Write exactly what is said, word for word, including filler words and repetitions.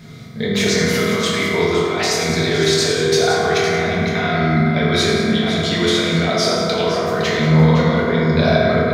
Interesting for most people, the best thing to do is to, to average training. Um, it was, in, I think you were saying that's a dollar averaging, or it might have been, uh,